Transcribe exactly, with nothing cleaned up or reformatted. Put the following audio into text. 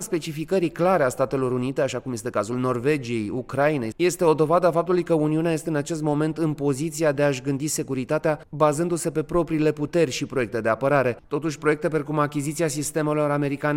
specificării clare a Statelor Unite, așa cum este cazul Norvegiei, Ucrainei, este o dovadă a faptului că Uniunea este în acest moment în poziția de a-și gândi securitatea bazându-se pe propriile puteri și proiecte de apărare. Totuși, proiecte precum achiziția sistemelor americane